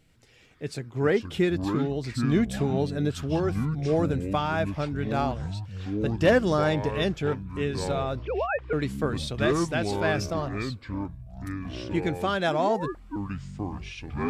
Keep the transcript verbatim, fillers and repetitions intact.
It's a great kit of tools, it's new tools, and it's worth more than five hundred dollars. The deadline to enter is uh, thirty-first, so that's, that's fast on us. You can find out all the...